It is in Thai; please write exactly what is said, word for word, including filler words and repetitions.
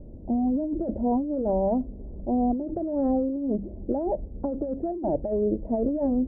อ๋อยังปวดท้องอยู่เหรออ๋อไม่เป็นไรนี่แล้วเอาตัวช่วยหมอไปใช้หรือยัง